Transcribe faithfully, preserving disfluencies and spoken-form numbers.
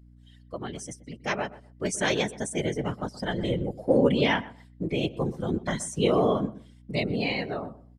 Como les explicaba, pues hay hasta seres de bajo astral de lujuria, de confrontación, de miedo,